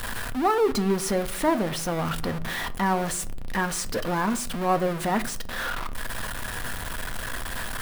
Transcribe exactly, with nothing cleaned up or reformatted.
"Why do you say feather so often?" Alice asked at last, rather vexed.